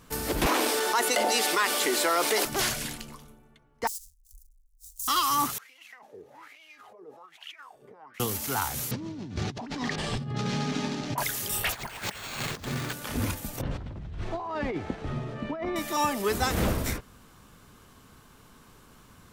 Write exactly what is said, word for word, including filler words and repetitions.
I think these matches are a bit... Ah! Those lads. Oi! Where are you going with that?